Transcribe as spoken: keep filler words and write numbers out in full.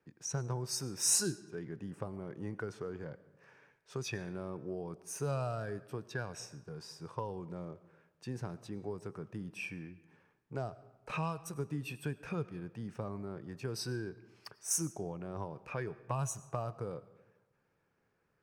三通市市的一个地方呢，严格说起来，说起来呢，我在做驾驶的时候呢，经常经过这个地区。那它这个地区最特别的地方呢，也就是四国呢，它有八十八个